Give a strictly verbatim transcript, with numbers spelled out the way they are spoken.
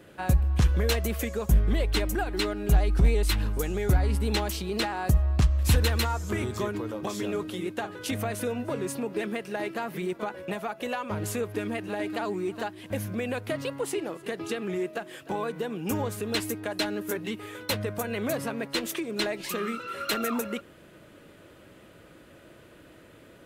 Me ready figure, make your blood run like race. When me rise the machine dog. So them a big gun, but me no cater. She fight some bullets, smoke them head like a vapor. Never kill a man, serve them head like a waiter. If me no catch a pussy, no catch them later. Boy, them know see me sicker than Freddy. Put up on them ears and make them scream like Sherry. Then me make the